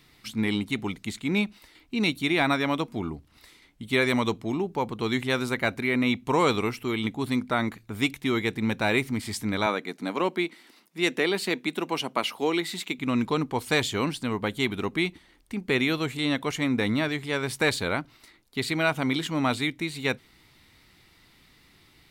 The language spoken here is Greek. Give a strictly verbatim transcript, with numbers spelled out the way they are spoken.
στην ελληνική πολιτική σκηνή είναι η κυρία Άννα Διαμαντοπούλου. Η κυρία Διαμαντοπούλου, που από το δύο χιλιάδες δεκατρία είναι η πρόεδρος του ελληνικού think tank Δίκτυο για την Μεταρρύθμιση στην Ελλάδα και την Ευρώπη, διετέλεσε επίτροπος απασχόλησης και κοινωνικών υποθέσεων στην Ευρωπαϊκή Επιτροπή την περίοδο χίλια εννιακόσια ενενήντα εννέα με δύο χιλιάδες τέσσερα και σήμερα θα μιλήσουμε μαζί της για